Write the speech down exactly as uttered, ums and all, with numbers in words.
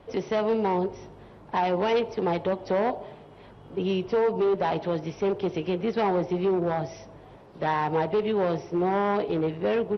to seven months. I went to my doctor. He told me that it was the same case again. This one was even worse, that my baby was not in a very good